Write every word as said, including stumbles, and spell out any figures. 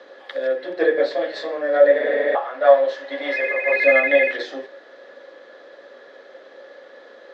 Eh, tutte le persone che sono nella Lega andavano suddivise proporzionalmente su